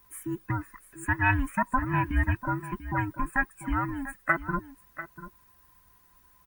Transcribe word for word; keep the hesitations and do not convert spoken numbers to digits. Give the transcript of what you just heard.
Citos se realiza por medio de consecuentes acciones.